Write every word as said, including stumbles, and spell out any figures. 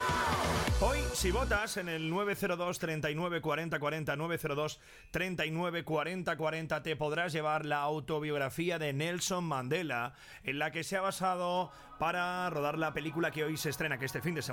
Hoy, si votas en el nueve cero dos, treinta y nueve, cuarenta, cuarenta, nueve cero dos, treinta y nueve, cuarenta, cuarenta, te podrás llevar la autobiografía de Nelson Mandela, en la que se ha basado para rodar la película que hoy se estrena, que este fin de semana